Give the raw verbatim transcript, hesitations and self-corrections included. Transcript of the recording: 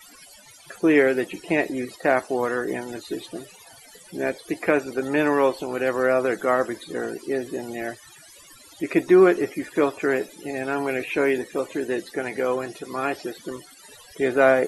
clear that you can't use tap water in the system. And that's because of the minerals and whatever other garbage there is in there. You could do it if you filter it, and I'm going to show you the filter that's going to go into my system, because I